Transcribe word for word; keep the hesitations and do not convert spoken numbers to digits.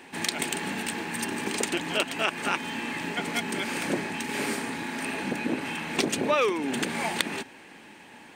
Whoa!